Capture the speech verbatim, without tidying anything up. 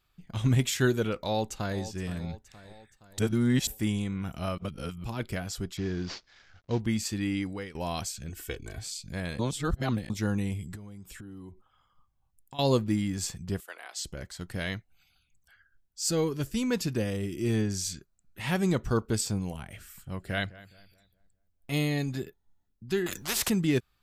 I'll make sure that it all ties all in all tie, all tie, to the theme of the podcast, which is obesity, weight loss, and fitness. And it's our family journey going through all of these different aspects, okay? So the theme of today is having a purpose in life, okay? And there, this can be a